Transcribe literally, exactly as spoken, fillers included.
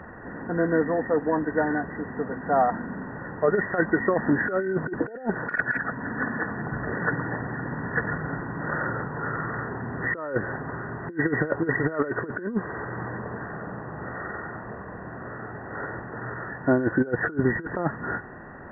And then there's also one to gain access to the car. I'll just take this off and show you a bit better. So, this is how, this is how they clip in. And if you go through the zipper,